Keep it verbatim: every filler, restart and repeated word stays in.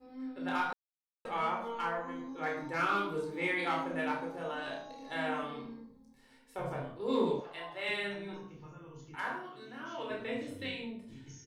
The acapella off. I remember, like, Dom was very off in that acapella. Um, so I was like, ooh. And then, I don't know, like, they just seemed